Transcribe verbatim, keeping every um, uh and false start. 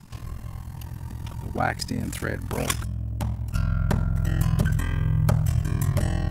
The waxed in thread broke.